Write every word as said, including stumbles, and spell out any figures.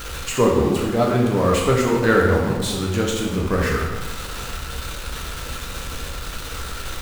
struggles, we got into our special air helmets and adjusted the pressure.